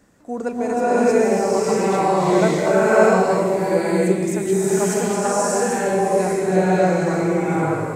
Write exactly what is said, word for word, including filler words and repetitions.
കൂടുതൽ പേരെ സിറ്റിസൺഷിപ്പ്